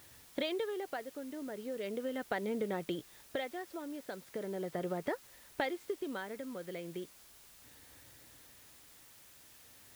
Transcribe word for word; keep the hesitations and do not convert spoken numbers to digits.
రెండు వేల పదకొండు మరియు రెండు వేల పన్నెండు నాటి ప్రజాస్వామ్య సంస్కరణల తరువాత పరిస్థితి మారడం మొదలైంది.